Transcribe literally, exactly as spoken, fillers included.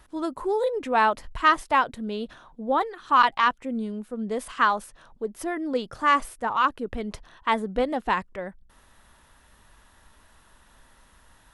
The cooling draught passed out to me one hot afternoon from this house would certainly class the occupant as a benefactor.